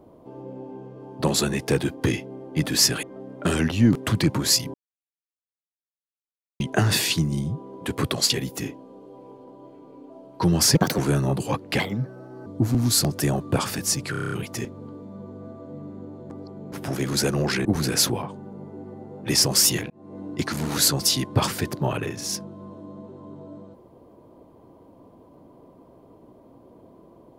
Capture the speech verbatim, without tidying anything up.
dans un état de paix et de sérénité, un lieu où tout est possible, infini de potentialités. Commencez par trouver un endroit calme où vous vous sentez en parfaite sécurité. Vous pouvez vous allonger ou vous asseoir. L'essentiel est que vous vous sentiez parfaitement à l'aise.